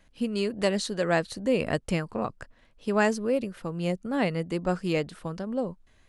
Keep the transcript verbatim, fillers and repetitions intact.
He knew that I should arrive today at ten o'clock. He was waiting for me at nine at the Barrière de Fontainebleau.